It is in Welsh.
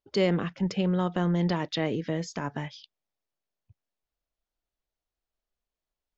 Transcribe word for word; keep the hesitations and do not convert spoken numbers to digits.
dim ac yn teimlo fel mynd adre i fy ystafell.